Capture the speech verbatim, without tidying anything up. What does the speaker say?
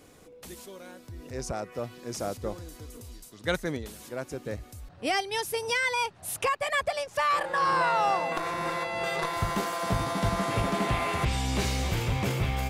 Decorati. Esatto, esatto. Grazie mille. Grazie a te. E al mio segnale, scatenate l'inferno!